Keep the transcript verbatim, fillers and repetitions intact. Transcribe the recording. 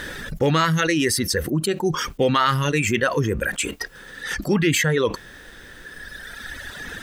Pomáhali jesice v útěku, pomáhali Žida ožebračit. Kudy Šajlok